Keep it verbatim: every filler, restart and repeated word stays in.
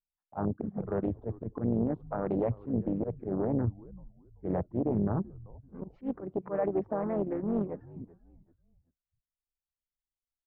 Aunque el terrorista esté con niños, habría quien diga que bueno, que la tiren, ¿no? Sí, porque por algo estaban ahí los niños.